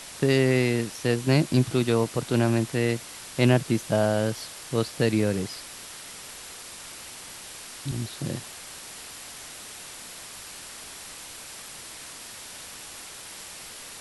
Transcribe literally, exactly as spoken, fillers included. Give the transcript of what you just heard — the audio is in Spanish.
este Cesne influyó oportunamente en artistas posteriores. No sé.